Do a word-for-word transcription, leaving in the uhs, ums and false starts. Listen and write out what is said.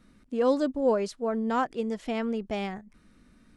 The older boys were not in the family band.